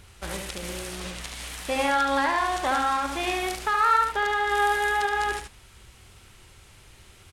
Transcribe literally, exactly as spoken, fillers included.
Till out of his